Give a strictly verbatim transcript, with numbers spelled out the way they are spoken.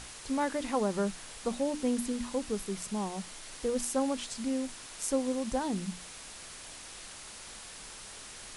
To Margaret, however, the whole thing seemed hopelessly small. There was so much to do, so little done.